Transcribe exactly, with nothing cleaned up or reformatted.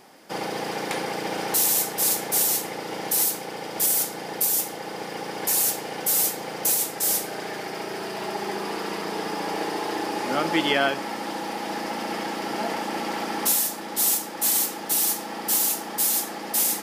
You're on video.